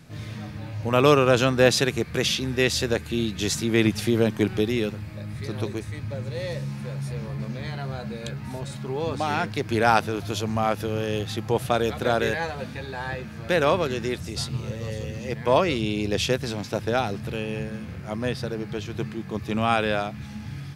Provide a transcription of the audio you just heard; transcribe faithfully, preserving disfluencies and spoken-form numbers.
Una loro ragione d'essere che prescindesse da chi gestiva Elite FIBA in quel periodo. Eh, tutto qui. FIBA tre, secondo me eravate mostruosi. Ma anche pirata tutto sommato, e si può fare entrare. Pirata perché live. Però voglio dirti sì. E, e poi le scelte sono state altre. A me sarebbe piaciuto più continuare a